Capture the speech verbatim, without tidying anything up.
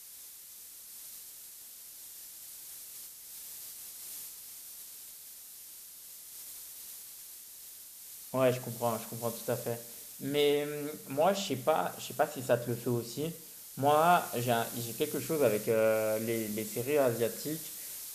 Ouais, je comprends, je comprends tout à fait. Mais hum, moi, je sais pas, je sais pas si ça te le fait aussi. Moi, j'ai un- j'ai quelque chose avec euh, les, les séries asiatiques.